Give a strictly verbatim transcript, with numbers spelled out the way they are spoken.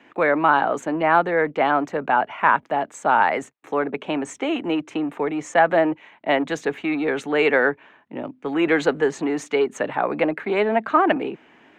square miles, and now they're down to about half that size. Florida became a state in eighteen forty-seven, and just a few years later, you know, the leaders of this new state said, how are we going to create an economy?